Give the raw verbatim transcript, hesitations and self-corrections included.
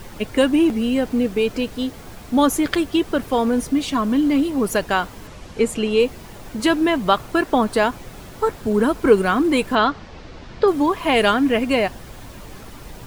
کبھی بھی اپنے بیٹے کی موسیقی کی پرفارمنس میں شامل نہیں ہو سکا، اس لیے جب میں وقت پر پہنچا اور پورا پروگرام دیکھا تو وہ حیران رہ گیا۔